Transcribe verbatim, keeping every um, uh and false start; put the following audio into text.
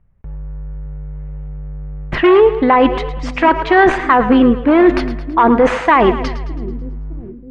Three light structures have been built on this site.